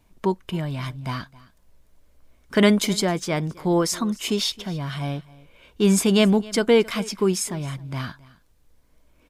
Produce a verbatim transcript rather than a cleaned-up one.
극복되어야 한다. 그는 주저하지 않고 성취시켜야 할 인생의 목적을 가지고 있어야 한다.